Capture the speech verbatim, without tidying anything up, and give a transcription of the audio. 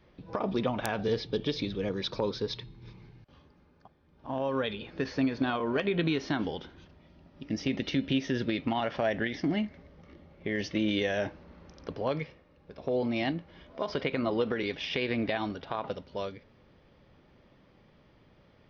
You probably don't have this, but just use whatever's closest. Alrighty, this thing is now ready to be assembled. You can see the two pieces we've modified recently. Here's the, uh, the plug with the hole in the end. I've also taken the liberty of shaving down the top of the plug.